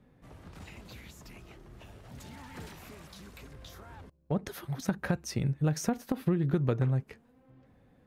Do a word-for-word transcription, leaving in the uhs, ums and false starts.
What the fuck was that cutscene? It like started off really good, but then like